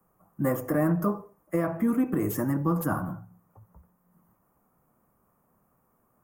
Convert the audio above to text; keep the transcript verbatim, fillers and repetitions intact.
Nel Trento e a più riprese nel Bolzano.